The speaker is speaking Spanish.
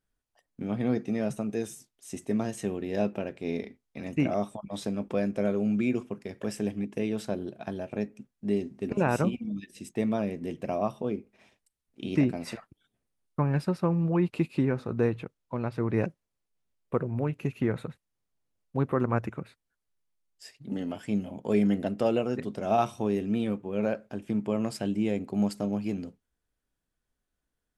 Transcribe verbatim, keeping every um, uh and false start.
Me imagino que tiene bastantes sistemas de seguridad para que en el Sí, trabajo no se no pueda entrar algún virus porque después se les mete a ellos al- a la red de, de la claro, oficina, del sistema de- del trabajo y, y la sí, canción. con eso son muy quisquillosos, de hecho, con la seguridad, pero muy quisquillosos, muy problemáticos. Sí, me imagino. Oye, me encantó hablar de Sí, tu trabajo y del mío, poder al fin ponernos al día en cómo estamos yendo.